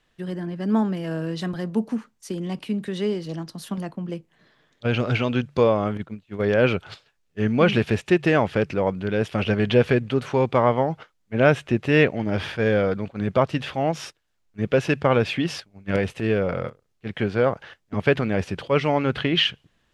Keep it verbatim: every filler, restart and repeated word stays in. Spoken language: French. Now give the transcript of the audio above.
durée d'un événement, mais euh, j'aimerais beaucoup. C'est une lacune que j'ai et j'ai l'intention de la combler. Ouais, j'en j'en doute pas, hein, vu comme tu voyages. Et moi, je Mm. l'ai fait cet été, en fait, l'Europe de l'Est. Enfin, je l'avais déjà fait d'autres fois auparavant. Mais là, cet été, on a fait. Euh, donc, on est parti de France. On est passé par la Suisse. On est resté euh, quelques heures. Et en fait, on est resté trois jours en Autriche.